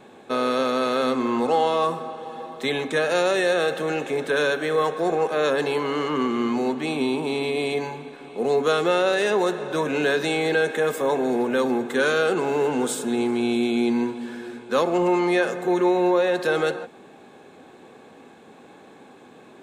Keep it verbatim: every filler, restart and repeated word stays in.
أمرا تلك آيات الكتاب وقرآن مبين ربما يود الذين كفروا لو كانوا مسلمين ذرهم يأكلوا ويتمتعوا